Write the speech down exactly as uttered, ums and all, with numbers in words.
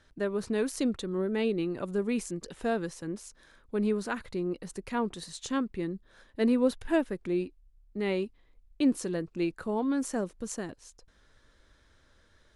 There was no symptom remaining of the recent effervescence when he was acting as the Countess's champion, and he was perfectly, nay, insolently calm and self-possessed.